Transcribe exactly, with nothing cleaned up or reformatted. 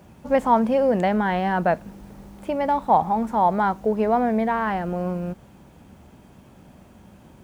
ไปซ้อมที่อื่นได้ไหมอ่ะแบบที่ไม่ต้องขอห้องซ้อมอ่ะกูคิดว่ามันไม่ได้อ่ะมึง